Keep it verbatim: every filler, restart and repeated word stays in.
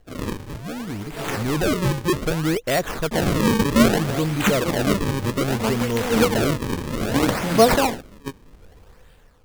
মোবাইলের সঙ্গে এক শতাংশ প্রতিদ্বন্দ্বিতার অবস্থানের জন্য